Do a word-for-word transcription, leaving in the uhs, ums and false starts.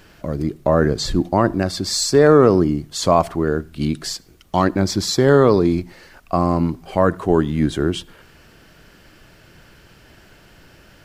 are the artists who aren't necessarily software geeks, aren't necessarily um, hardcore users.